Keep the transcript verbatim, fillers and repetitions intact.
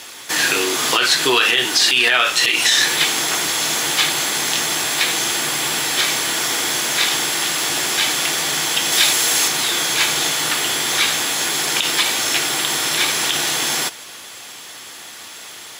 So let's go ahead and see how it tastes.